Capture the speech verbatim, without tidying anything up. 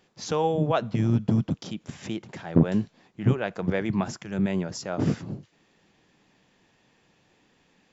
So what do you do to keep fit, Kai-Wen? You look like a very muscular man yourself.